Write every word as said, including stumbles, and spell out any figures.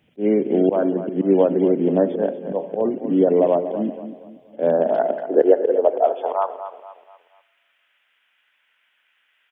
waa la dejiyey waa lagu eriyey meesha boqol iyo labaatan askariya ciidamada al-shabaab